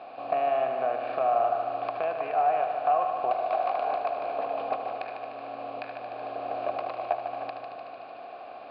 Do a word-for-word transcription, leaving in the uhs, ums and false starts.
And I've uh, fed the I F output